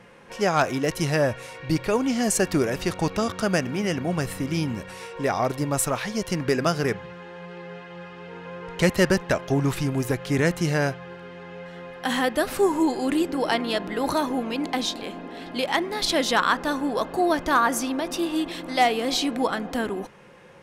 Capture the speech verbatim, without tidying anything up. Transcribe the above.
لعائلتها بكونها سترافق طاقما من الممثلين لعرض مسرحية بالمغرب. كتبت تقول في مذكراتها: هدفه أريد أن يبلغه من أجله، لأن شجاعته وقوة عزيمته لا يجب أن تروح.